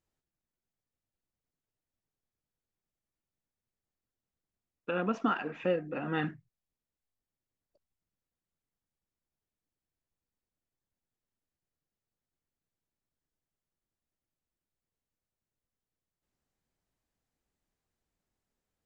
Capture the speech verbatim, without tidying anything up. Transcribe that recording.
أنا بسمع ألفات بأمان.